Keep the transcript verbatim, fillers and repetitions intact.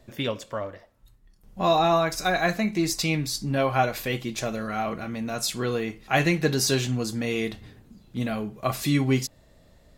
Fields Pro Day. Well, Alex, I, I think these teams know how to fake each other out. I mean, that's really... I think the decision was made, you know, a few weeks